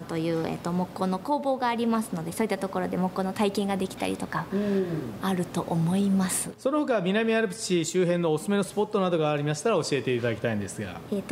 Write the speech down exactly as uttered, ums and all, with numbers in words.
という、えっと、木工の工房がありますので、そういったところで木工の体験ができたりとかあると思います。その他南アルプス市周辺のおすすめのスポットなどがありましたら教えていただきたいんですが、えっと